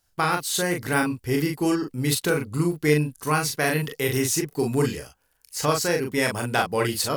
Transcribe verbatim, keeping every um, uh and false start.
पाँच सय ग्राम Fevicol mister glue pain transparent एढेसिभको मूल्य छ सय रुपियाँभन्दा बढी छ?